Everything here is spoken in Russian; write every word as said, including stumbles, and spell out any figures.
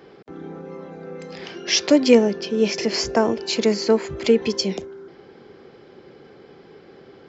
Что делать, если встал через зов Припяти?